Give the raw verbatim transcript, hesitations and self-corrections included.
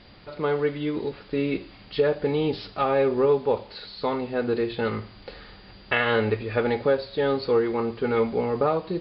That's my review of the Japanese iRobot Sony Head Edition. And if you have any questions or you want to know more about it,